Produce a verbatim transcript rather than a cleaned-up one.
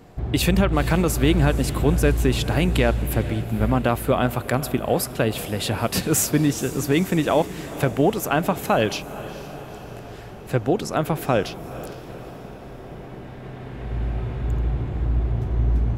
Ich finde halt, man kann deswegen halt nicht grundsätzlich Steingärten verbieten, wenn man dafür einfach ganz viel Ausgleichsfläche hat. Das find ich, deswegen finde ich auch, Verbot ist einfach falsch. Verbot ist einfach falsch.